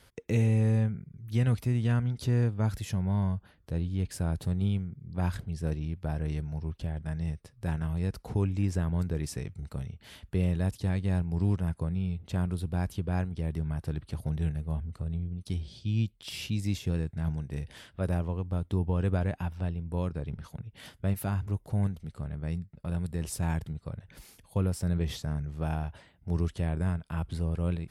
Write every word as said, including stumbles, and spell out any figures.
یه نکته دیگه هم این که وقتی شما داری یک ساعت و نیم وقت میذاری برای مرور کردنت، در نهایت کلی زمان داری سیو میکنی، به علت که اگر مرور نکنی چند روز بعد که برمیگردی و مطالبی که خوندی رو نگاه میکنی میبینی که هیچ چیزی یادت نمونده و در واقع دوباره برای اولین بار داری میخونی و این فهم رو کند میکنه و این آدمو دل سرد میکنه. خلاصه نوشتن و مرور کردن ابزارهای